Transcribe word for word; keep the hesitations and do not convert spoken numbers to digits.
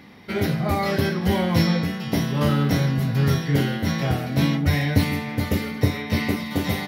Good-hearted woman, loving her good time.